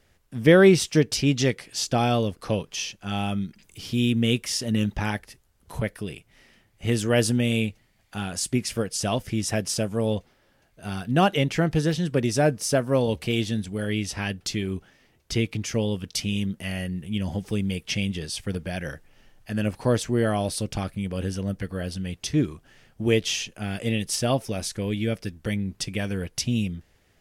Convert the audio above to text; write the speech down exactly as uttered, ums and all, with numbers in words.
very strategic style of coach. Um, he makes an impact quickly. His resume uh, speaks for itself. He's had several, uh, not interim positions, but he's had several occasions where he's had to take control of a team and, you know, hopefully make changes for the better. And then, of course, we are also talking about his Olympic resume too, which uh, in itself, Lesko, you have to bring together a team